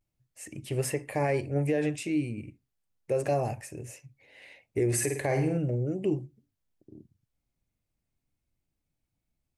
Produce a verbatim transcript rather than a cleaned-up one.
E que você cai, um viajante das galáxias, assim. E aí você cai em um mundo